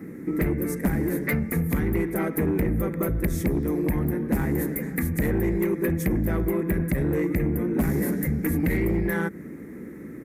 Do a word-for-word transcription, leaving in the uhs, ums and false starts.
Till the sky and find it hard to live, but the shoe don't wanna die. And telling you the truth, I wouldn't tell you no lie. It may not